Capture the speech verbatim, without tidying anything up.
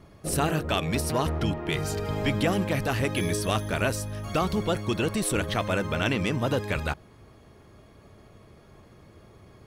सारा का मिस्वाक टूथपेस्ट। विज्ञान कहता है कि मिस्वाक का रस दांतों पर कुदरती सुरक्षा परत बनाने में मदद करता है।